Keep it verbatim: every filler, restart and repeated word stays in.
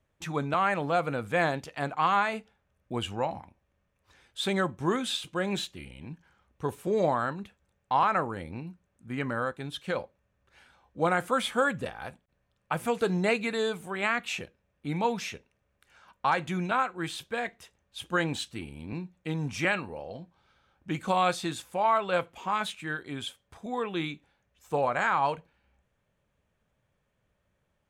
to a nine eleven event, and I was wrong. Singer Bruce Springsteen performed honoring the Americans killed. When I first heard that, I felt a negative reaction, emotion. I do not respect Springsteen in general because his far-left posture is poorly thought out